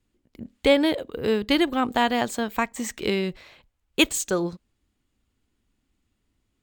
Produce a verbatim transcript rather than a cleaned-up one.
denne, øh, dette program, der er det altså faktisk øh, et sted,